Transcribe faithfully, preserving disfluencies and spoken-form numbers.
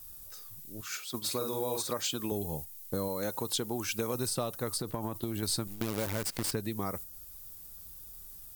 už jsem sledoval strašně dlouho. Jo, jako třeba už v devadesátkách se pamatuju, že jsem měl V H S ky s Eddie Murphy.